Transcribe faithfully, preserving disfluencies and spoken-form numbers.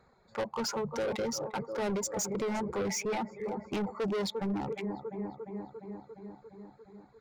pocos autores actuales que escriben poesía en judeo español.